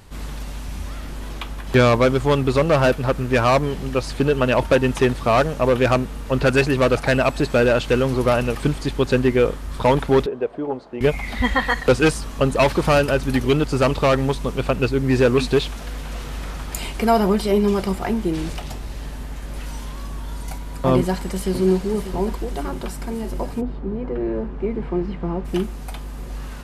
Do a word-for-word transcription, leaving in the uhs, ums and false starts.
Ja, weil wir vorhin Besonderheiten hatten. Wir haben, das findet man ja auch bei den zehn Fragen, aber wir haben, und tatsächlich war das keine Absicht bei der Erstellung, sogar eine fünfzig-prozentige Frauenquote in der Führungsriege. Das ist uns aufgefallen, als wir die Gründe zusammentragen mussten und wir fanden das irgendwie sehr lustig. Genau, da wollte ich eigentlich nochmal drauf eingehen. Weil ähm, ihr sagtet, dass ihr so eine hohe Frauenquote habt, das kann jetzt auch nicht jede Gilde von sich behaupten.